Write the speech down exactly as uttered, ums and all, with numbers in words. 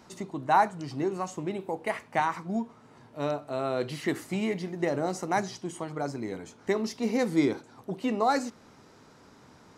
dificuldade dos negros assumirem qualquer cargo uh, uh, de chefia, de liderança nas instituições brasileiras. Temos que rever o que nós